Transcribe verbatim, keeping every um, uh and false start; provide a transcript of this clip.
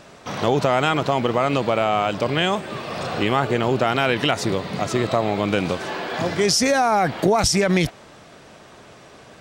Nos gusta ganar, nos estamos preparando para el torneo y más que nos gusta ganar el clásico, así que estamos contentos. Aunque sea cuasi amistoso.